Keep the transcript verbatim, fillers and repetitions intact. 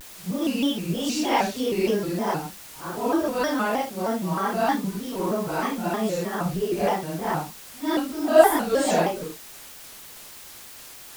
ಸಂತೋಷ ಆಯ್ತು.